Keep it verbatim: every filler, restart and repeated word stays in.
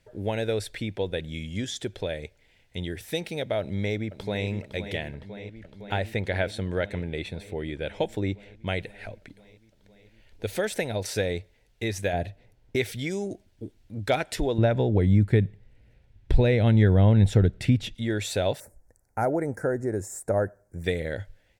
one of those people that you used to play and you're thinking about maybe playing again, I think I have some recommendations for you that hopefully might help you. The first thing I'll say is that if you got to a level where you could play on your own and sort of teach yourself, I would encourage you to start there